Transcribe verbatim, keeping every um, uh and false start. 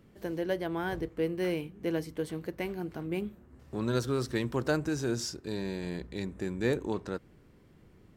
Atender las llamadas depende de, de la situación que tengan también. Una de las cosas que es importantes es eh, entender o tratar